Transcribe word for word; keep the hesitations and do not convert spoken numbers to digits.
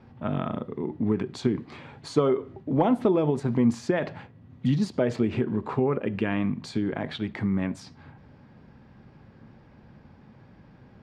uh, with it too. So once the levels have been set, you just basically hit record again to actually commence